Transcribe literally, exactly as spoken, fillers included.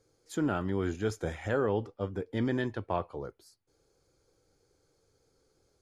tsunami was just a herald of the imminent apocalypse.